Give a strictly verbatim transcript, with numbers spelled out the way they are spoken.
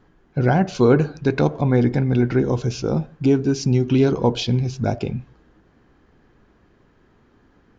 Radford, the top American military officer, gave this nuclear option his backing.